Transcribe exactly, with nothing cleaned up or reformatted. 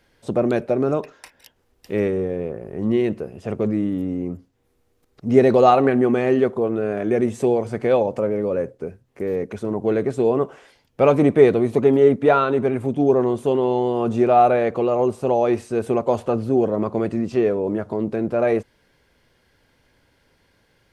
posso permettermelo e, e niente, cerco di, di regolarmi al mio meglio con eh, le risorse che ho, tra virgolette, che, che sono quelle che sono. Però ti ripeto, visto che i miei piani per il futuro non sono girare con la Rolls Royce sulla Costa Azzurra, ma come ti dicevo, mi accontenterei